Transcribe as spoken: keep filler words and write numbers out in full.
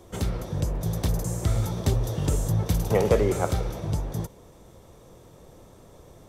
งั้นก็ดีครับ